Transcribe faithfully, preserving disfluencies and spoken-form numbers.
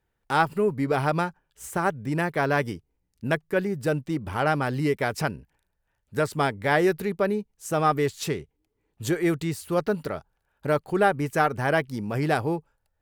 आफ्नो विवाहमा सात दिनाका लागि नक्कली जन्ती भाडामा लिएका छन्, जसमा गायत्री पनि समावेश छे, जो एउटी स्वतन्त्र र खुला विचारधाराकी महिला हो।